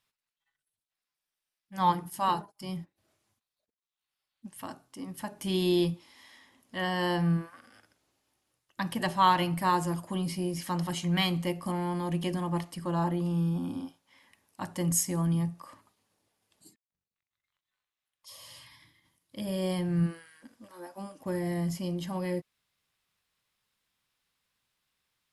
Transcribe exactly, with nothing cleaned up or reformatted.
No, infatti. Infatti, infatti ehm, anche da fare in casa alcuni si, si fanno facilmente, ecco, non, non richiedono particolari attenzioni, ecco. Ehm, vabbè, comunque sì, diciamo che